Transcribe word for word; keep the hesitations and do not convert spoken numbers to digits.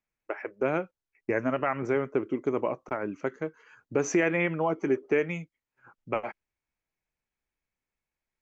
باحبها. يعني أنا باعمل زي ما أنت بتقول كده باقطّع الفاكهة، بس يعني إيه من وقت للتاني باح